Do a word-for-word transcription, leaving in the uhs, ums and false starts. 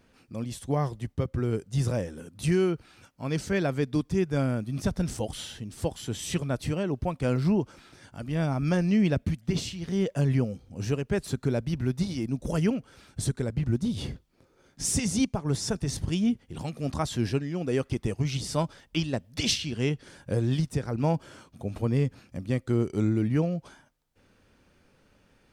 dans l'histoire du peuple d'Israël. Dieu, en effet, l'avait doté d'un, d'une certaine force, une force surnaturelle, au point qu'un jour, eh bien, à main nue, il a pu déchirer un lion. Je répète ce que la Bible dit, et nous croyons ce que la Bible dit. Saisi par le Saint-Esprit, il rencontra ce jeune lion d'ailleurs qui était rugissant et il l'a déchiré euh, littéralement. Vous comprenez eh bien que le lion